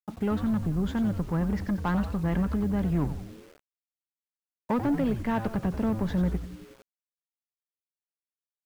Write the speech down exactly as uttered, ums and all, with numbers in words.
απλώς αναπηδούσαν με το που έβρισκαν πάνω στο δέρμα του λιονταριού. Όταν τελικά το κατατρόπωσε με την